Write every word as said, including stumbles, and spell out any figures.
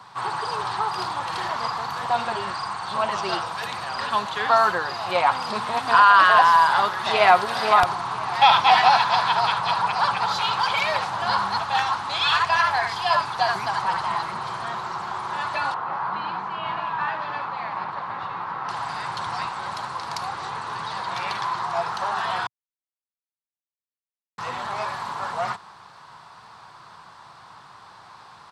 How can you tell from the picture that somebody, one of the counters? Birders, yeah. Ah, okay. Yeah, we have. She cares not about me. I got her. She always does stuff like that.